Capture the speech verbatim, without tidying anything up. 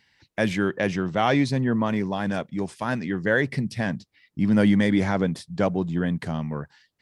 as your, as your values and your money line up, you'll find that you're very content, even though you maybe haven't doubled your income or